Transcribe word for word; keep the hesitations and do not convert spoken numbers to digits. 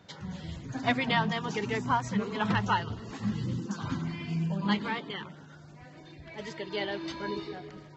Every now and then we're going to go past and I'm going to high five her. Like right now. I just got to get over running stuff.